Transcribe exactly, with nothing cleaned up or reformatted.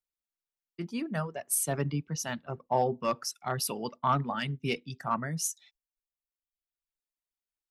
Did you know that seventy percent of all books are sold online via e-commerce?